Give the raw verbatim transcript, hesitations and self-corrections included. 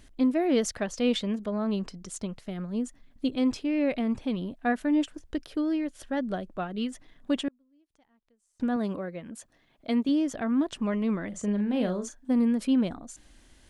In various crustaceans belonging to distinct families, the anterior antennae are furnished with peculiar thread-like bodies which are believed to act as smelling organs, and these are much more numerous in the males than in the females.